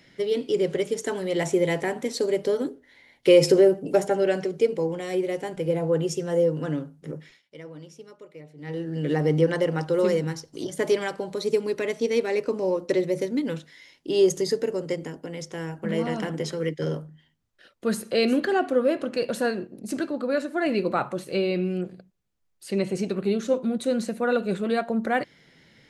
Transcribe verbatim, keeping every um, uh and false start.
bien y de precio está muy bien. Las hidratantes, sobre todo, que estuve gastando durante un tiempo una hidratante que era buenísima de, bueno, era buenísima porque al final la vendía una dermatóloga y Sí. demás. Y esta tiene una composición muy parecida y vale como tres veces menos. Y estoy súper contenta con esta, con la Ah. hidratante, sobre todo. Pues eh, nunca la probé porque, o sea, siempre como que voy a Sephora y digo, va, pues em, si necesito, porque yo uso mucho en Sephora lo que suelo ir a comprar.